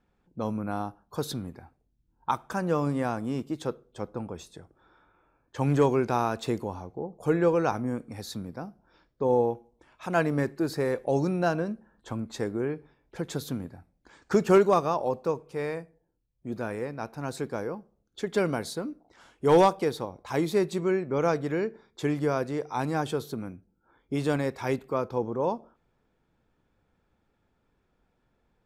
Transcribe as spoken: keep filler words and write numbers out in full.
너무나 컸습니다. 악한 영향이 끼쳤던 것이죠. 정적을 다 제거하고 권력을 남용했습니다. 또 하나님의 뜻에 어긋나는 정책을 펼쳤습니다. 그 결과가 어떻게 유다에 나타났을까요? 칠 절 말씀, 여호와께서 다윗의 집을 멸하기를 즐겨하지 아니하셨음은 이전에 다윗과 더불어